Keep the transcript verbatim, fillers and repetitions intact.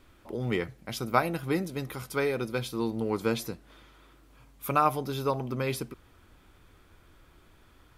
Onweer. Er staat weinig wind, windkracht twee uit het westen tot het noordwesten. Vanavond is het dan op de meeste